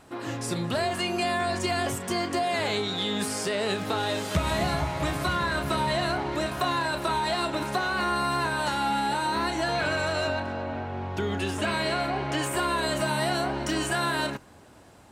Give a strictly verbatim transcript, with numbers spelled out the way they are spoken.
Some blazing arrows yesterday, you said fire, fire, with fire, fire, with fire, fire, with fire, through desire, desire, desire, desire.